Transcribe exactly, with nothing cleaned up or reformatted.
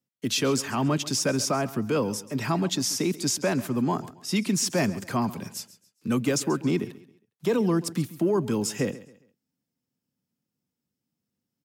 It shows how much to set aside for bills and how much is safe to spend for the month, so you can spend with confidence. No guesswork needed. Get alerts before bills hit.